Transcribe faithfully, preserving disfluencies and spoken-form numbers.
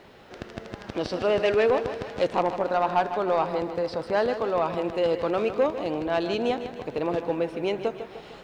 Nosotros, desde luego, estamos por trabajar con los agentes sociales, con los agentes económicos, en una línea, porque tenemos el convencimiento